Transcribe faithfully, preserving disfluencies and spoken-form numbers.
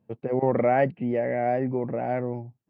Esté borracho y haga algo raro.